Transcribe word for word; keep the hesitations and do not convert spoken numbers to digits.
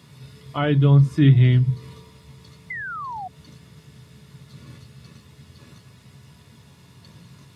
I don't see him.